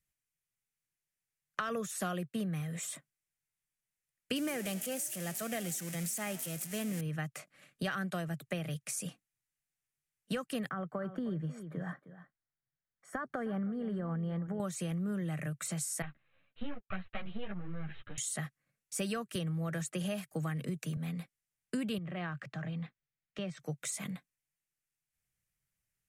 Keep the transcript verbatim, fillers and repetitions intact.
Alussa oli pimeys. Pimeyden keskellä todellisuuden säikeet venyivät ja antoivat periksi. Jokin alkoi tiivistyä. Satojen miljoonien vuosien myllerryksessä, hiukkasten hirmumyrskyssä, se jokin muodosti hehkuvan ytimen, ydinreaktorin, keskuksen.